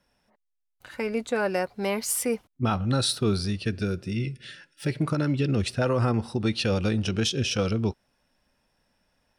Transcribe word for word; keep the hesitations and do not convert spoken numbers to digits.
خیلی جالب، مرسی. ممنون از توضیحی که دادی. فکر میکنم یه نکته رو هم خوبه که حالا اینجا بهش اشاره بکنم.